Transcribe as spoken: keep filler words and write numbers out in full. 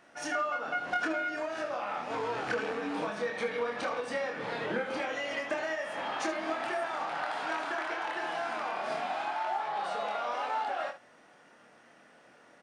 Johnny Walker, troisième, Johnny Walker deuxième, le guerrier il est à l'aise, Johnny Walker, l'attaque à l'intérieur.